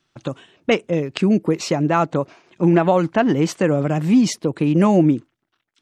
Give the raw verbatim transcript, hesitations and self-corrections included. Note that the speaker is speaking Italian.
Beh, eh, chiunque sia andato una volta all'estero avrà visto che i nomi